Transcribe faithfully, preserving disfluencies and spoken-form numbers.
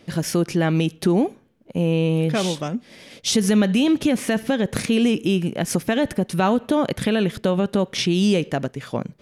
התייחסות למיטו. כמובן. שזה מדהים כי הספר התחיל, הסופרת כתבה אותו, התחילה לכתוב אותו כשהיא הייתה בתיכון.